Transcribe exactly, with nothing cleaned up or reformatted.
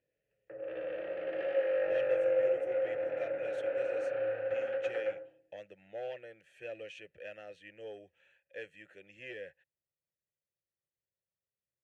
Fellowship, and as you know, if you can hear,